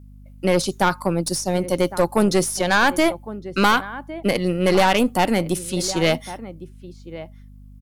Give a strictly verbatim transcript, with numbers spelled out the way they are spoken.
nelle città, come giustamente detto, congestionate, ma nelle aree interne è difficile.